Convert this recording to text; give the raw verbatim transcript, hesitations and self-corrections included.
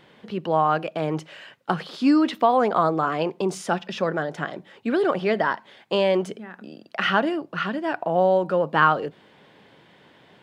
blog and a huge following online in such a short amount of time. You really don't hear that. And yeah. how do how did that all go about?